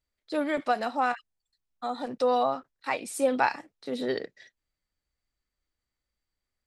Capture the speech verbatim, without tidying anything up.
就日本的话，呃，很多海鲜吧，就是